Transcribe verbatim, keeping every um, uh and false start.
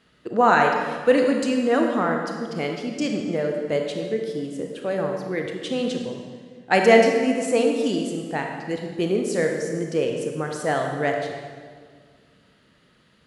wide, but it would do no harm to pretend he didn't know the bedchamber keys at Troyon's were interchangeable, identically the same keys, in fact, that had been in service in the days of Marcel the Wretched.